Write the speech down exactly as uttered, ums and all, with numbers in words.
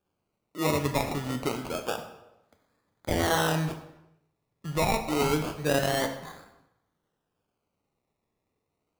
one of the boxes we put together. And that was that